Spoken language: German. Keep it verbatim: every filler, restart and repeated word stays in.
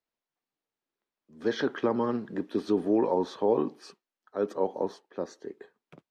Wäscheklammern gibt es sowohl aus Holz als auch aus Plastik.